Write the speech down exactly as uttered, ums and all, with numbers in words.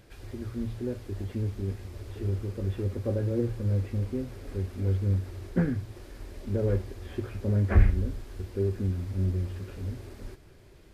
Телефон стреляет, то есть ученики, еще преподаватель говорил, что мои ученики то есть, должны давать шикшу по моим книгам, да? То есть по его книгам они дают шикшу, да?